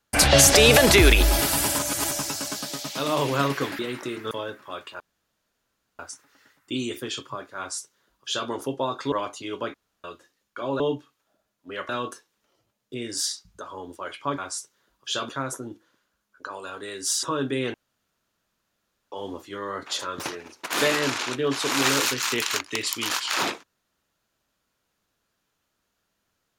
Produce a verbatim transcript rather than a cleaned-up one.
Stephen Duty. Hello, welcome to the eighteen oh five podcast, the official podcast of Shelbourne Football Club, brought to you by Goal Club. We are proud is the home of Irish podcast of Shelbourne Casting, and Goal Out is time being home of your champions. Ben, we're doing something a little bit different this week.